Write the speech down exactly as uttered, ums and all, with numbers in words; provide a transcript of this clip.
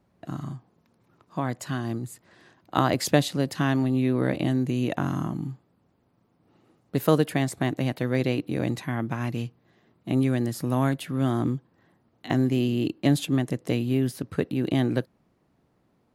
uh, hard times, uh, especially a time when you were in the, um, before the transplant, they had to radiate your entire body, and you're in this large room, and the instrument that they used to put you in looked